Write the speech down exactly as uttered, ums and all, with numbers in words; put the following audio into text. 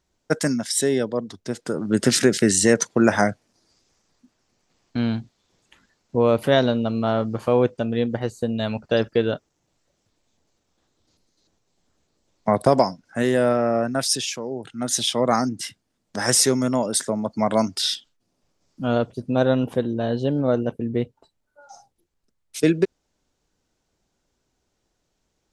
النفسية برضو بتفت- بتفرق في الذات وكل حاجة. امم. هو فعلا لما بفوت تمرين بحس ان مكتئب كده. اه طبعا، هي نفس الشعور نفس الشعور عندي. بحس يومي ناقص لو ما اتمرنتش. آه، بتتمرن في الجيم ولا في البيت؟ في البيت.